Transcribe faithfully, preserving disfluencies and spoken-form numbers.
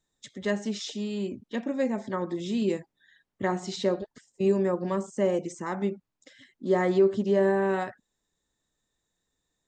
Tipo, de assistir, de aproveitar o final do dia pra assistir algum filme, alguma série, sabe? E aí eu queria.